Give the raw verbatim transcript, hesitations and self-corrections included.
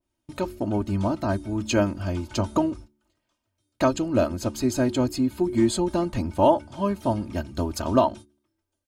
急服務電話大故障係作工。教宗良十四世再次呼籲蘇丹停火，開放人道走廊。